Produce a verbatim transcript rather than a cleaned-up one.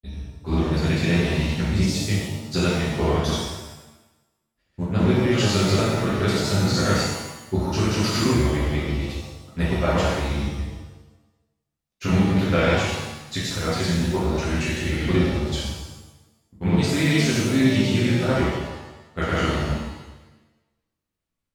Coloro che state chiedendo i capisci, задати поручу. На виборі часу задати про Христа саме зараз, хочу чужу відповідь, не побачити її. Чому ти кидаєш цих сказки землі поглажуючих і будинковицю? Бо мені здається, що ти її вітають, каже вона.